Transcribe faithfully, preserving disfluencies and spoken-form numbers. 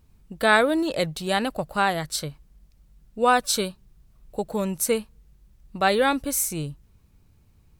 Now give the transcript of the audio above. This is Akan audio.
Garo ne aduane kɔkɔɔ a yɛakye, wɔakye, kokonte, bayerɛ ampesie.